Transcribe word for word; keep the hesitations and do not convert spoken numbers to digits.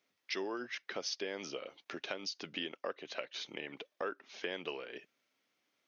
George Costanza pretends to be an architect named Art Vandelay.